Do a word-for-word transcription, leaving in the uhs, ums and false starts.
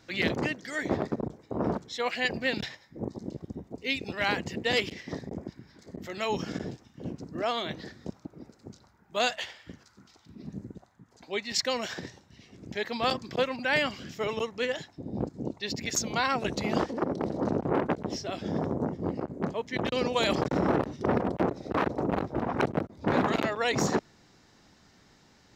But yeah, good grief. Sure hadn't been eating right today for no run. But we're just gonna pick them up and put them down for a little bit just to get some mileage in. So, hope you're doing well. Gonna run our race.